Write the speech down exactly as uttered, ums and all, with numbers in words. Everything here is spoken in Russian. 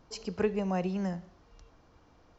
прыгай марина